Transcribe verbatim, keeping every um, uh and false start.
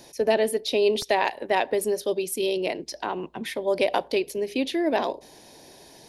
So that is a change that that business will be seeing, and um, I'm sure we'll get updates in the future about